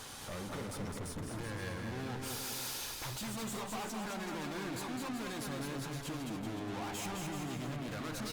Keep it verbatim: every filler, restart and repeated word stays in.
이렇게 말씀하셨습니다. 네, 뭐 박지수 선수가 빠진다는 거는 성적 면에서는 사실 좀 뭐 아쉬운 부분이긴 합니다만.